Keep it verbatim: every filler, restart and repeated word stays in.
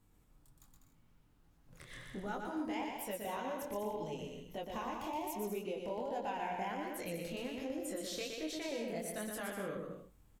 Welcome back to Balance Boldly, the podcast where we get bold about our balance and campaign to shake the shame that stunts our growth.